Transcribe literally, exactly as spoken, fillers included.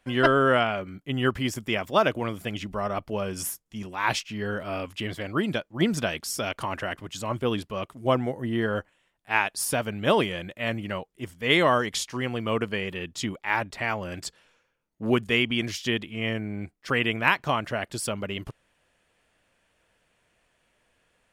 Your um, in your piece at The Athletic, one of the things you brought up was the last year of James Van Riemsdyk's uh, contract, which is on Philly's book, one more year at seven million dollars. And, you know, if they are extremely motivated to add talent, would they be interested in trading that contract to somebody?